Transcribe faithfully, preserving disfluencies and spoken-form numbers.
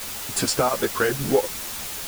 to start the cred, what